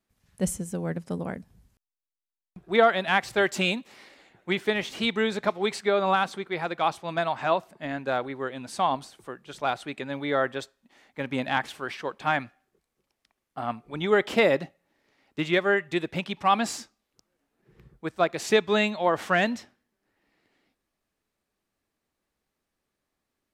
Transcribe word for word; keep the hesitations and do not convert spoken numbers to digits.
This is the word of the Lord. We are in Acts thirteen. We finished Hebrews a couple weeks ago, and the last week we had the Gospel of Mental Health, and uh, we were in the Psalms for just last week, and then we are just going to be in Acts for a short time. Um, when you were a kid, did you ever do the pinky promise with like a sibling or a friend?